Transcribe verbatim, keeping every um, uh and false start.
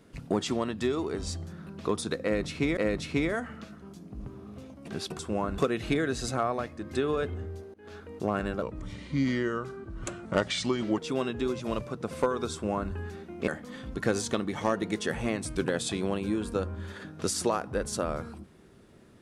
What you want to do is go to the edge here, edge here. This one, put it here. This is how I like to do it. Line it up here. Actually, what you want to do is you want to put the furthest one here because it's going to be hard to get your hands through there. So you want to use the the slot that's uh,